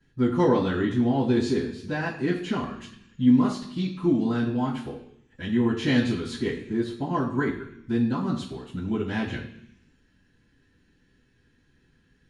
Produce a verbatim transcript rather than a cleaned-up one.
The corollary to all this is that, if charged, you must keep cool and watchful, and your chance of escape is far greater than non-sportsmen would imagine.